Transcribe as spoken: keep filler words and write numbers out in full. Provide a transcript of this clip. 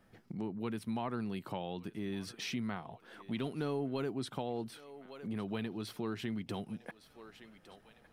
what is modernly called is Shimao. We don't know what it was called, you know, when it was flourishing. We don't.